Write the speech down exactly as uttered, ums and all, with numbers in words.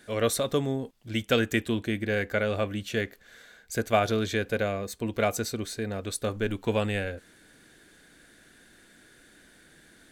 O Rosatomu lítaly titulky, kde Karel Havlíček se tvářil, že teda spolupráce s Rusy na dostavbě Dukovan je